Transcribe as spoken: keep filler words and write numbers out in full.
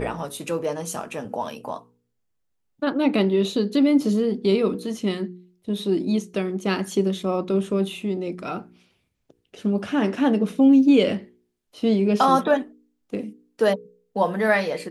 然后去周边的小镇逛一逛。那那感觉是这边其实也有之前就是 Easter 假期的时候都说去那个什么看看那个枫叶，去一个什么、哦、对对对，我们这边也是